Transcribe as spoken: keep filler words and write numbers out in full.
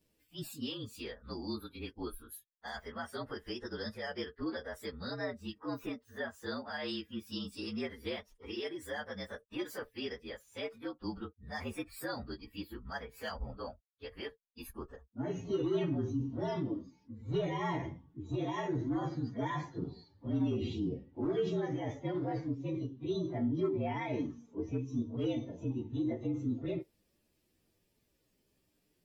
eficiência no uso de recursos. A afirmação foi feita durante a abertura da Semana de Conscientização à Eficiência Energética, realizada nesta terça-feira, dia sete de outubro, na recepção do edifício Marechal Rondon. Quer ver? Escuta. Nós queremos e vamos zerar, zerar os nossos gastos com energia. Hoje nós gastamos, acho que cento e trinta mil reais, ou cento e cinquenta, cento e trinta, cento e cinquenta